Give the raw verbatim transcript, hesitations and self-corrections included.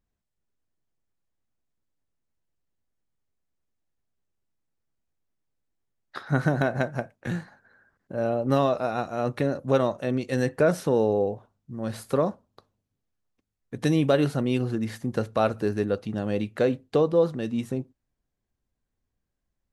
Ah, no, a- a- aunque, bueno, en mi- en el caso nuestro, he tenido varios amigos de distintas partes de Latinoamérica y todos me dicen